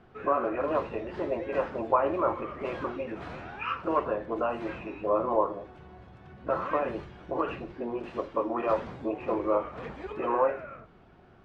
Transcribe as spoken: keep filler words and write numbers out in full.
Ладно, вернемся. Действительно интересные бои. Нам предстоит увидеть что-то выдающееся, возможно. Так, парень очень цинично прогулялся с мячом за спиной.